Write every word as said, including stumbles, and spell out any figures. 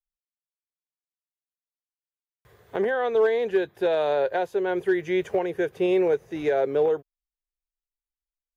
I'm here on the range at uh, S M M three G twenty fifteen with the uh, Miller